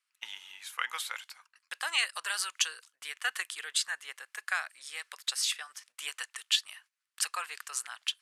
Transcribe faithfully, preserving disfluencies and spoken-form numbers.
i swojego serca. Pytanie od razu, czy dietetyk i rodzina dietetyka je podczas świąt dietetycznie? Cokolwiek to znaczy.